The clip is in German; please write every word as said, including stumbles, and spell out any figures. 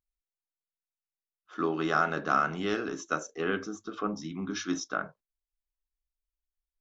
Floriane Daniel ist das älteste von sieben Geschwistern.